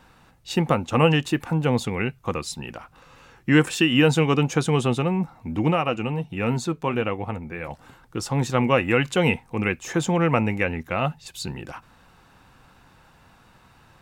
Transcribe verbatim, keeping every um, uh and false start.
심판 전원일치 판정승을 거뒀습니다. 유에프씨 이 연승을 거둔 최승호 선수는 누구나 알아주는 연습벌레라고 하는데요. 그 성실함과 열정이 오늘의 최승호를 만든 게 아닐까 싶습니다.